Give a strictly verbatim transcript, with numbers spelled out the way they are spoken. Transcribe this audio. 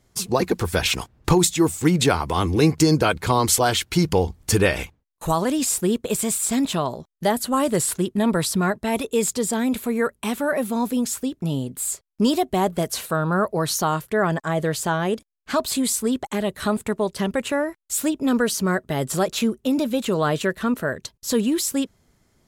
like a professional. Post your free job on linkedin.com slash people today. Quality sleep is essential. That's why the Sleep Number Smart Bed is designed for your ever-evolving sleep needs. Need a bed that's firmer or softer on either side? Helps you sleep at a comfortable temperature? Sleep Number Smart Beds let you individualize your comfort, so you sleep